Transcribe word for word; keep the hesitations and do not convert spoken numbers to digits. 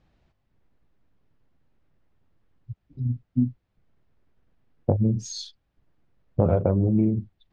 خميس وأرمني